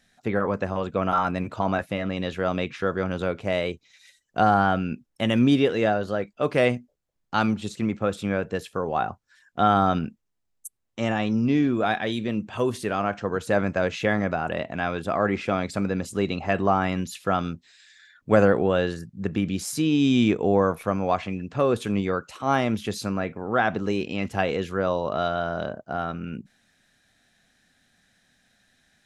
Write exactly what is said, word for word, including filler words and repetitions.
figure out what the hell is going on, then call my family in Israel, make sure everyone is okay. Um, and immediately I was like, okay, I'm just going to be posting about this for a while. Um, and I knew I, I even posted on October seventh, I was sharing about it, and I was already showing some of the misleading headlines from whether it was the B B C or from the Washington Post or New York Times, just some like rapidly anti-Israel, uh, um,